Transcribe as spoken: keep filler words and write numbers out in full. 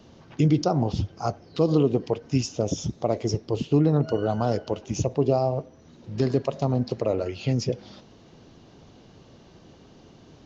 Invitamos a todos los deportistas para que se postulen al programa de deportista apoyado del departamento para la vigencia